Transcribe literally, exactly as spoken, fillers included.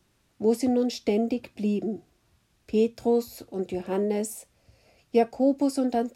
wo sie nun ständig blieben. Petrus und Johannes, Jakobus und